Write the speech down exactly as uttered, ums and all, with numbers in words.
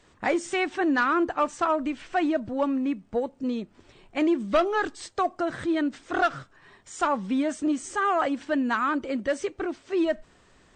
Hy sê vanaand, al sal die vyeboom nie bot nie, en die wingerdstokke geen vrug sal wees nie, sal hy vanaand, en dis die profeet,